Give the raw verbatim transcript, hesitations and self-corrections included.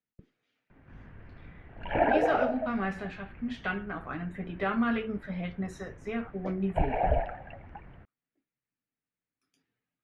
Diese Europameisterschaften standen auf einem für die damaligen Verhältnisse sehr hohen Niveau.